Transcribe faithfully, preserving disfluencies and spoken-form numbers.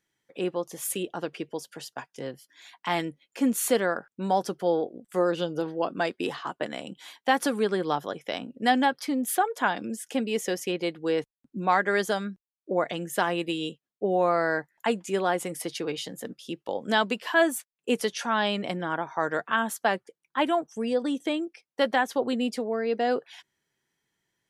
able to see other people's perspective and consider multiple versions of what might be happening. That's a really lovely thing. Now, Neptune sometimes can be associated with martyrism or anxiety or idealizing situations and people. Now, because it's a trine and not a harder aspect, I don't really think that that's what we need to worry about.